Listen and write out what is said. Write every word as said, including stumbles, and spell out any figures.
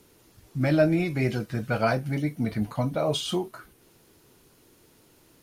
Melanie wedelte bereitwillig mit dem Kontoauszug.